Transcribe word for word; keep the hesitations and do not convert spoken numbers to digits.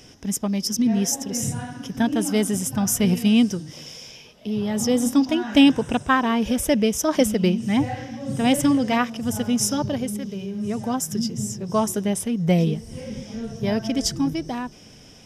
principalmente os ministros, que tantas vezes estão servindo e às vezes não tem tempo para parar e receber, só receber, né? Então esse é um lugar que você vem só para receber. E eu gosto disso, eu gosto dessa ideia. E eu queria te convidar